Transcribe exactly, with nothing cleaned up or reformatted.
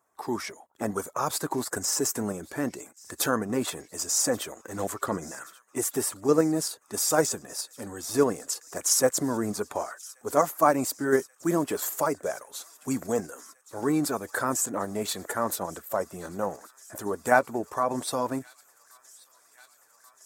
crucial. And with obstacles consistently impending, determination is essential in overcoming them. It's this willingness, decisiveness, and resilience that sets Marines apart. With our fighting spirit, we don't just fight battles, we win them. Marines are the constant our nation counts on to fight the unknown. And through adaptable problem solving,